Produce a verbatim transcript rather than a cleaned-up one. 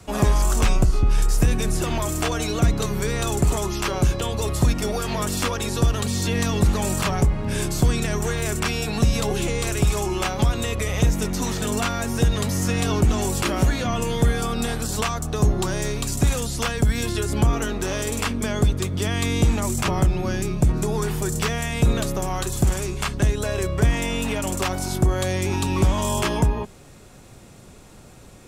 Sticking to my forty like a Velcro strap. Don't go tweaking with my shorties or them shells gon' clap. Swing that red beam, leave your head in your lap. My nigga institutionalized in them cell those traps. Free all them real niggas locked away. Still slavery is just modern day. Married the game, now we parting ways. Do it for gang, that's the hardest fate. They let it bang, yeah, don't toxic spray.